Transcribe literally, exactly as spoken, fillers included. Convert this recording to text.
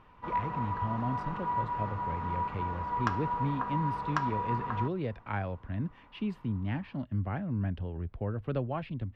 The Agony Column on Central Coast Public Radio, K U S P. With me in the studio is Juliet Eilprin. She's the National Environmental Reporter for the Washington